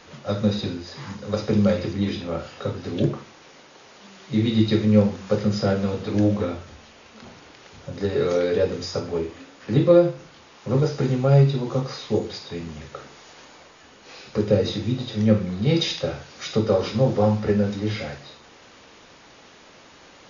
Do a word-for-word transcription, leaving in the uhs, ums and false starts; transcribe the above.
относитесь, воспринимаете ближнего как друг и видите в нем потенциального друга для, рядом с собой, либо вы воспринимаете его как собственник, пытаясь увидеть в нем нечто, что должно вам принадлежать.